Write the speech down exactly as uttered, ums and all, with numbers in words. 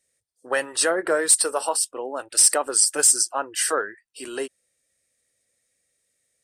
When Joe goes to the hospital and discovers this is untrue, he leaves.